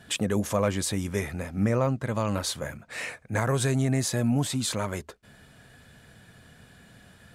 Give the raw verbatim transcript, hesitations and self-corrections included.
Čně doufala, že se jí vyhne. Milan trval na svém. Narozeniny se musí slavit.